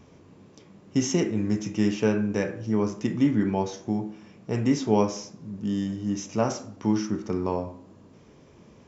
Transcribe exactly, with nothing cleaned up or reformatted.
he said in mitigation that he was deeply remorseful and this was be his last brush with the law